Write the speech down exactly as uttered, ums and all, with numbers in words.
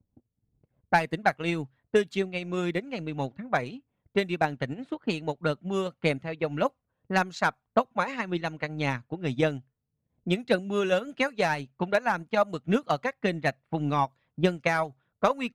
Tại tỉnh Bạc Liêu, từ chiều ngày mười đến ngày mười một tháng bảy, trên địa bàn tỉnh xuất hiện một đợt mưa kèm theo dông lốc, làm sập tốc mái hai mươi lăm căn nhà của người dân. Những trận mưa lớn kéo dài cũng đã làm cho mực nước ở các kênh rạch vùng ngọt dâng cao, có nguy